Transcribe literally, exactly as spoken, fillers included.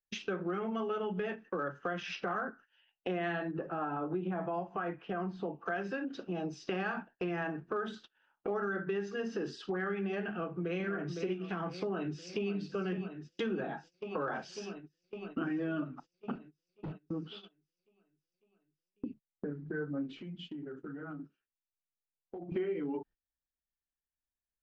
the room a little bit for a fresh start. And uh, we have all five council present and staff. And first order of business is swearing in of mayor and city council, and Steve's going to do that for us. I am. Oops. I've got my cheat sheet, I forgot. Okay, well.